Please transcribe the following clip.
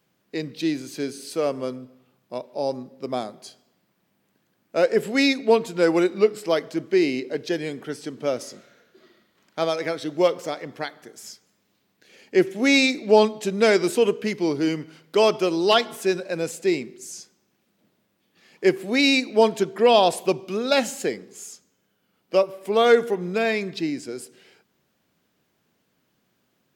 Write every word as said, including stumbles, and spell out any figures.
in Jesus' Sermon on the Mount. Uh, if we want to know what it looks like to be a genuine Christian person, how that actually works out in practice, if we want to know the sort of people whom God delights in and esteems, if we want to grasp the blessings that flow from knowing Jesus,